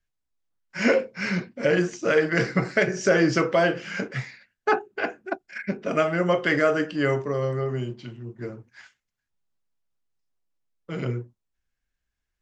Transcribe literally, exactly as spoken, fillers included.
É isso aí mesmo, é isso aí, seu pai tá na mesma pegada que eu, provavelmente, viu, cara. Hã.